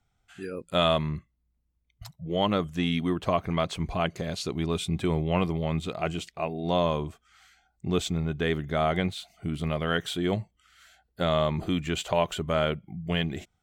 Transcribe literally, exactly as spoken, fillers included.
Yep. Um, one of the, we were talking about some podcasts that we listened to, and one of the ones I just, I love listening to David Goggins, who's another ex-SEAL, um, who just talks about when